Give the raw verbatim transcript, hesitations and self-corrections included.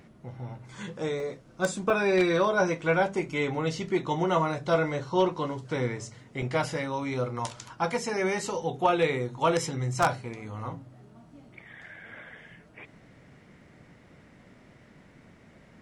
Uh-huh. eh, hace un par de horas declaraste que municipio y comunas van a estar mejor con ustedes en casa de gobierno. ¿A qué se debe eso o cuál es, cuál es el mensaje, digo, no?